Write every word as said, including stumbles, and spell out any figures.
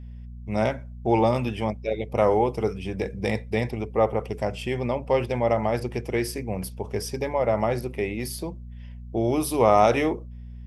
né? Pulando de uma tela para outra de, de- dentro dentro do próprio aplicativo, não pode demorar mais do que três segundos, porque se demorar mais do que isso, o usuário